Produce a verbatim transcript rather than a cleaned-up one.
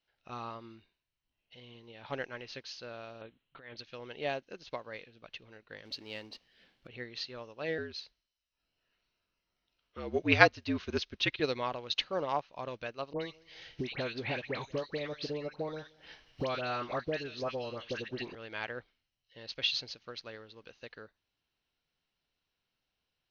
Um, and yeah, one hundred ninety-six uh, grams of filament. Yeah, that's about right. It was about two hundred grams in the end. But here you see all the layers. Uh, what we had to do for this particular model was turn off auto bed leveling because we had a no programmer sitting in the corner. But um, our bed is level enough that it didn't really matter, and especially since the first layer was a little bit thicker.